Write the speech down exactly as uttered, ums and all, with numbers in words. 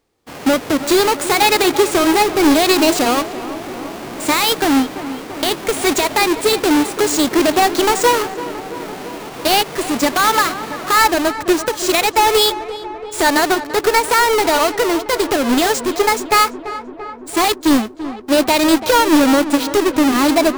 もっと注目されるべき存在と言えるでしょう。最後に X ジャパンについても少し触れておきましょう。 X ジャパンはハードロックとして知られており、その独特なサウンドが多くの人々を魅了してきました。最近メタルに興味を持つ人々の間で